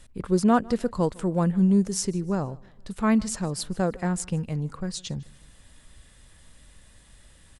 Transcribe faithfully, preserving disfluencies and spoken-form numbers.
It was not difficult for one who knew the city well to find his house without asking any question.